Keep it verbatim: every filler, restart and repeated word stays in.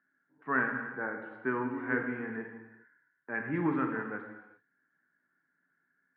friend that's still heavy in it, and he was under investigation.